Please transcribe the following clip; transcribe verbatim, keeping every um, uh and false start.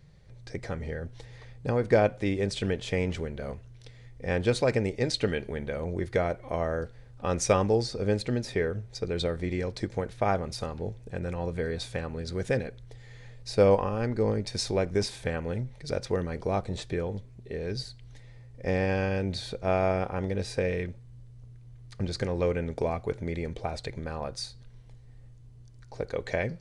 to come here. Now we've got the instrument change window. And just like in the instrument window, we've got our ensembles of instruments here. So there's our V D L two point five ensemble, and then all the various families within it. So I'm going to select this family, because that's where my Glockenspiel is. And uh, I'm going to say, I'm just going to load in the Glock with medium plastic mallets. Click OK.